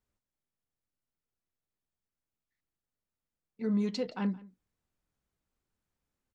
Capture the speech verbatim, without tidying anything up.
You're muted. I'm